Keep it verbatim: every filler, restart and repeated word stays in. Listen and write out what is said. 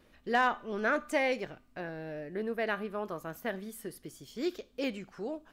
Là, on intègre euh, le nouvel arrivant dans un service spécifique et du coup,